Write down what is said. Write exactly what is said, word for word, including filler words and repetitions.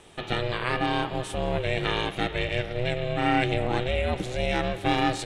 على أصولها فبإذن الله وليخزي الفاسقين.